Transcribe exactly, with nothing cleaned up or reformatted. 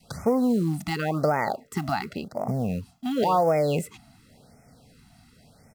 prove that I'm black to black people. Mm. Mm. Always.